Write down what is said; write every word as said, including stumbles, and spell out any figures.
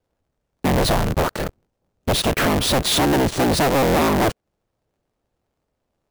In his own book, Mister Trump said so many things that were wrong with